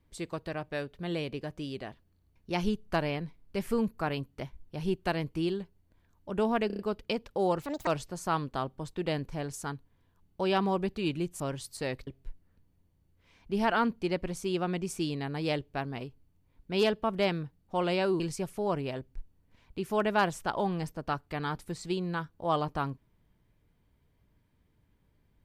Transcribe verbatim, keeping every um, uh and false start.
psykoterapeut med lediga tider. Jag hittar en, det funkar inte. Jag hittar en till. Och då har det gått ett år för mitt första samtal på studenthälsan och jag mår betydligt först sökt hjälp. De här antidepressiva medicinerna hjälper mig. Med hjälp av dem håller jag ut tills jag får hjälp. De får de värsta ångestattackerna att försvinna och alla tankar.